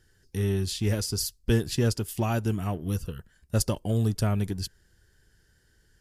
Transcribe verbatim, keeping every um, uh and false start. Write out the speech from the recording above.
is she has to spend, she has to fly them out with her. That's the only time they get to.